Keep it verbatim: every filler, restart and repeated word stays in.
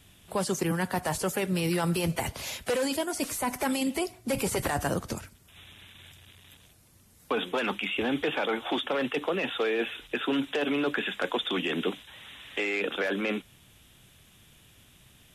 a sufrir una catástrofe medioambiental. Pero díganos exactamente de qué se trata, doctor. Pues bueno, quisiera empezar justamente con eso. Es, es un término que se está construyendo eh, realmente